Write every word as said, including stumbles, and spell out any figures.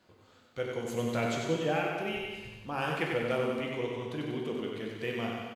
per confrontarci con gli altri, ma anche per dare un piccolo contributo, perché il tema